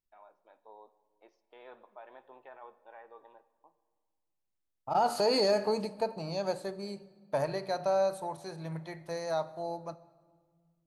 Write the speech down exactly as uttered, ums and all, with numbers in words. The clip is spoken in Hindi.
आवाज में, तो इसके बारे में तुम क्या राय राय दोगे मेरे को? हाँ सही है, कोई दिक्कत नहीं है वैसे भी। पहले क्या था, सोर्सेज लिमिटेड थे आपको,